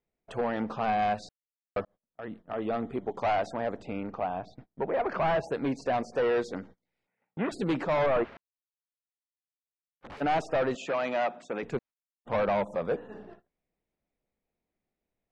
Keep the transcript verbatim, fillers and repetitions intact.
auditorium class, our, our, our young people class, and we have a teen class. But we have a class that meets downstairs, and it used to be called our... And I started showing up, so they took part off of it.